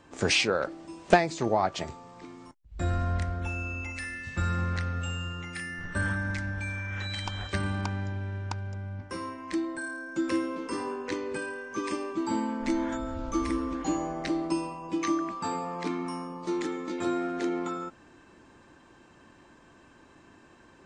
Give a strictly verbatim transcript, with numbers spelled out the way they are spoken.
for sure. Thanks for watching.